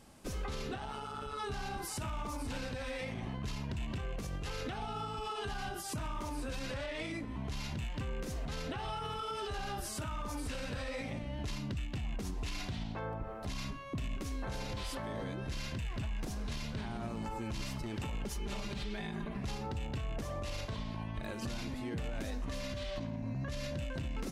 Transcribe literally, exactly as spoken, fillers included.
No love songs today. No love songs today. No love songs today. Spirit, housed in this temple of man, as I'm pure light.